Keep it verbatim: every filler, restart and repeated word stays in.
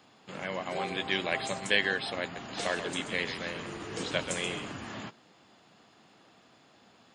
I, I wanted to do like something bigger, so I started the We Pace thing. It was definitely